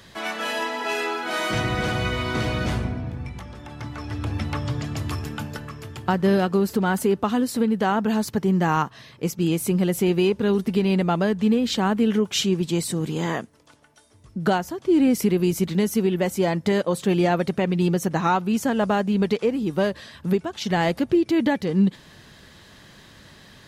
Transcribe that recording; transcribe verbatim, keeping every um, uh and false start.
අද අගෝස්තු මාසයේ පහළොස් වෙනිදා බ්‍රහස්පතින්දා එස් බී එස් සිංහල සේවයේ ප්‍රවෘත්තිගෙනන මම දිනේෂා දිල්රුක්ෂී විජේසූරිය. ගාසා තීරයේ සිරවී සිටින සිවිල් වැසියන්ට ඔස්ට්‍රේලියාවට පැමිණීම සඳහා වීසා ලබා දීමට එරෙහිව විපක්ෂ නායක පීටර් ඩටන්